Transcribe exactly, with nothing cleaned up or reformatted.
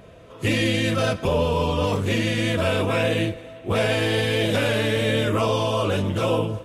Heave a pole or heave away, way, hey, roll and go.